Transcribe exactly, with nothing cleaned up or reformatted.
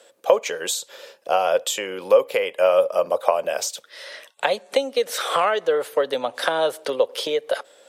poachers uh, to locate a, a macaw nest? I think it's harder for the macaws to locate